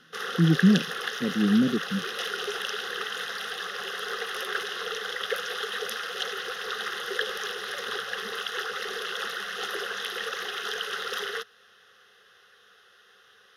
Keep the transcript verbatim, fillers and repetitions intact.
He was not studying medicine.